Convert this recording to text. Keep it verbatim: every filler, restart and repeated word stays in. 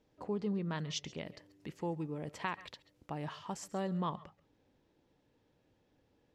recording we managed to get before we were attacked by a hostile mob.